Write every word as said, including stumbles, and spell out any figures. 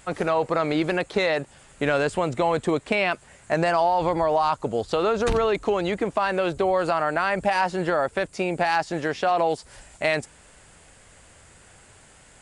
One can open them, even a kid. You know, this one's going to a camp, and then all of them are lockable. So those are really cool, and you can find those doors on our nine passenger, our fifteen passenger shuttles. And